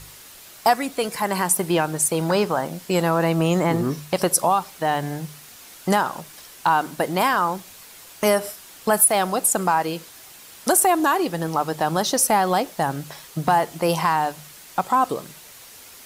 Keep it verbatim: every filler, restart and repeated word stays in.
everything kind of has to be on the same wavelength. You know what I mean? And mm-hmm. if it's off, then no. Um, but now, if, let's say I'm with somebody, let's say I'm not even in love with them. Let's just say I like them, but they have a problem.